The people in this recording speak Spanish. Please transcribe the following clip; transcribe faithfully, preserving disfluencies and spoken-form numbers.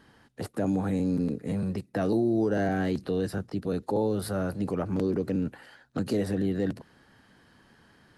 estamos en, en dictadura y todo ese tipo de cosas. Nicolás Maduro que n- no quiere salir del